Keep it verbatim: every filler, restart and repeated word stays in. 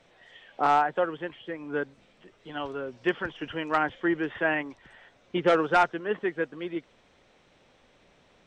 Uh, I thought it was interesting that, you know, the difference between Reince Priebus saying he thought it was optimistic that the media